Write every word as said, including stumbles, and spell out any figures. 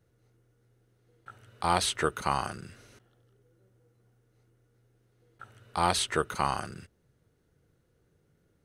Ostrakhan, Ostrakhan.